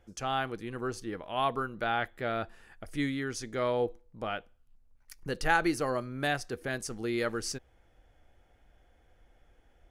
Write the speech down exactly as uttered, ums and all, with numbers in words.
time with the University of Auburn back uh, a few years ago. But the Tabbies are a mess defensively ever since